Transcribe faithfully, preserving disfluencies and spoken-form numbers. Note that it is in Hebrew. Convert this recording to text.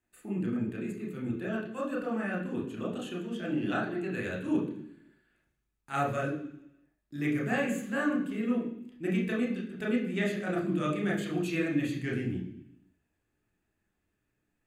פונדמנטליסטית ומיותרת עוד יותר מהיהדות, שלא תחשבו שאני רק נגד היהדות. אבל לגבי האסלאם, כאילו, נגיד, תמיד, תמיד יש, אנחנו דואגים מהאפשרות שיהיה להם נשק גרעיני.